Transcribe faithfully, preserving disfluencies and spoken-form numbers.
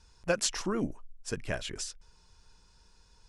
"That's true," said Cassius.